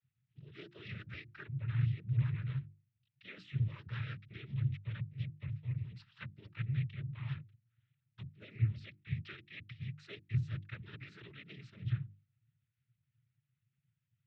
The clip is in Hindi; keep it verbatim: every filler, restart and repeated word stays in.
मुझे तो यह देखकर बड़ा ही बुरा लगा कि इस युवा गायक ने मंच पर अपनी परफॉर्मेंस खत्म करने के बाद अपने म्यूजिक टीचर की ठीक से इज्जत करना भी जरूरी नहीं समझा।